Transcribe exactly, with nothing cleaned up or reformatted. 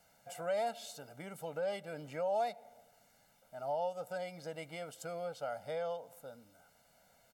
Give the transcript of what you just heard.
rest and a beautiful day to enjoy, and all the things that He gives to us, our health and